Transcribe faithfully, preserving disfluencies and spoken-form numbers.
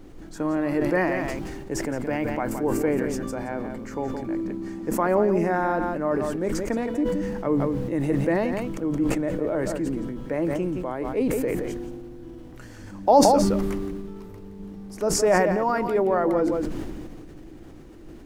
So when I hit bank, it's going to bank by four faders since I have a control connected. If I only had an artist mix connected, I would, and hit bank, it would be connected, or excuse me, it would be banking by eight faders. Also, so let's say I had no idea where I was